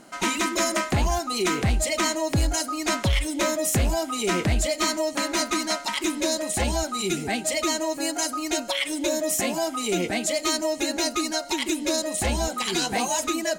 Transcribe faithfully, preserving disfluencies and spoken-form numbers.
Eles mano come, chega novembro as mina vários mano some. Chega novembro as mina vários mano some. Chega novembro as mina vários mano some. Chega novembro as mina vários mano some. Carnaval as mina